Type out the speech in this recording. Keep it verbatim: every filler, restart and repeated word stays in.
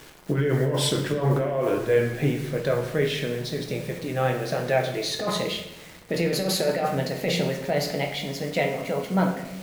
William Ross of Drumgarland, M P for Dumfriesshire in sixteen fifty-nine, was undoubtedly Scottish, but he was also a government official with close connections with General George Monk,